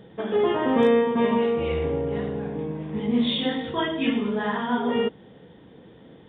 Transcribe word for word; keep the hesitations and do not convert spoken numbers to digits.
And it's just what you allow.